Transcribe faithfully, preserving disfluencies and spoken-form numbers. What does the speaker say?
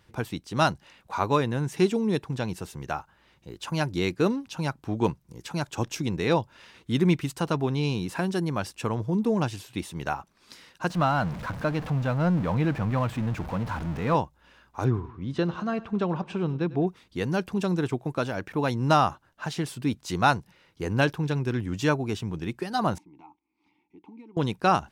할 수 있지만 과거에는 세 종류의 통장이 있었습니다. 청약예금, 청약부금, 청약저축인데요. 이름이 비슷하다 보니 사연자님 말씀처럼 혼동을 하실 수도 있습니다. 하지만 각각의 통장은 명의를 변경할 수 있는 조건이 다른데요. 아유, 이젠 하나의 통장으로 합쳐졌는데 뭐 옛날 통장들의 조건까지 알 필요가 있나 하실 수도 있지만 옛날 통장들을 유지하고 계신 분들이 꽤나 많습니다. 통계를 보니까